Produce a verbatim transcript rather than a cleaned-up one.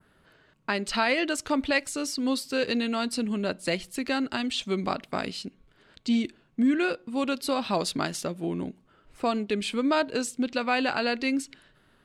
Ein Teil des Komplexes musste in den neunzehnhundertsechzigern einem Schwimmbad weichen. Die Mühle wurde zur Hausmeisterwohnung. Von dem Schwimmbad ist mittlerweile allerdings